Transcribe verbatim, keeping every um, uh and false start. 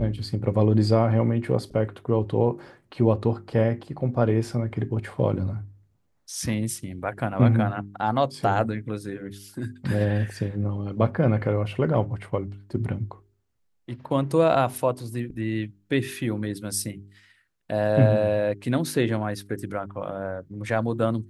assim, para valorizar realmente o aspecto que o autor, que o ator quer que compareça naquele portfólio, né? Sim, sim, bacana, bacana. Uhum. Sim, Anotado, inclusive. é, sim, não, é bacana, cara, eu acho legal o portfólio preto e branco. E quanto a, a fotos de, de perfil mesmo, assim, Uhum. é, que não sejam mais preto e branco, é, já mudando